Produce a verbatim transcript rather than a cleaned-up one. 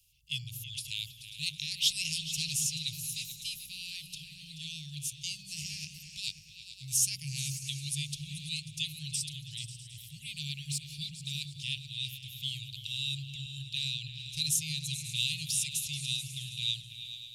in the first half. They actually held Tennessee to fifty-five total yards in the half. But in the second half, it was a totally different story. The forty-niners could not get off the field on third down. Tennessee ends up nine of sixteen on third down.